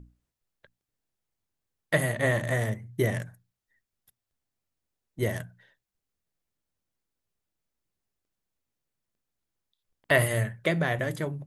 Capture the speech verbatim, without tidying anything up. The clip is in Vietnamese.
À à à, dạ dạ. À, cái bài đó trong